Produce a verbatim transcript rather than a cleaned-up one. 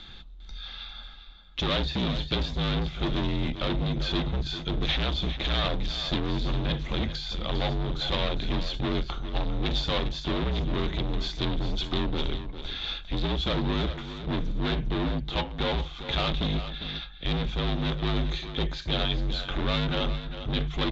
Geraci is best known for the opening sequence of the House of Cards series on Netflix, alongside his work on West Side Story, working with Steven Spielberg. He's also worked with Red Bull, Top Golf, Kaki, N F L Network, X Games, Corona, Netflix.